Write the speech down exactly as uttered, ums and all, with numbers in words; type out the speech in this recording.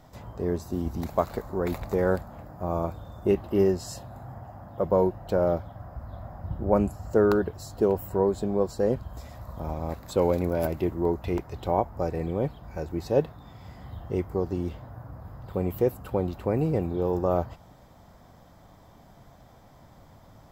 There's the, the bucket right there. Uh, it is about uh, one third still frozen, we'll say. Uh, so anyway, I did rotate the top, but anyway, as we said, April the twenty-fifth, twenty twenty, and we'll uh,